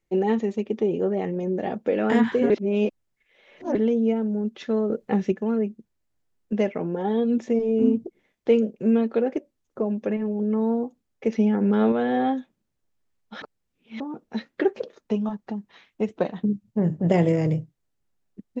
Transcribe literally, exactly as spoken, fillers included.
Apenas ese que te digo de almendra, pero Ajá. antes de, yo leía mucho así como de, de romance. Ten- me acuerdo que compré uno que se llamaba, no, ah, creo que lo tengo acá. Espera, Ujú. Dale, dale.